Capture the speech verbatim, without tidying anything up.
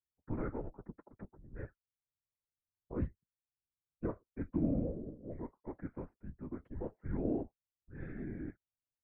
ドライバーの方とか特にね。はい。じゃあ、えっと、音楽かけさせていただきますよ。えー